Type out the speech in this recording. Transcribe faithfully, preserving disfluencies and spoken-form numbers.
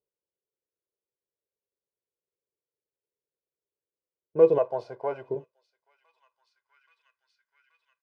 Toi, t'en as pensé quoi du coup?